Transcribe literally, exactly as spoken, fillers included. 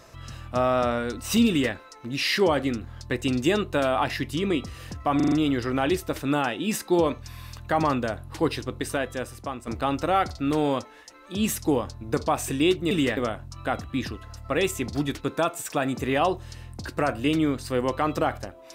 Севилья. Еще один претендент, ощутимый, по мнению журналистов, на Иско. Команда хочет подписать с испанцем контракт, но Иско до последнего, как пишут в прессе, будет пытаться склонить Реал к продлению своего контракта.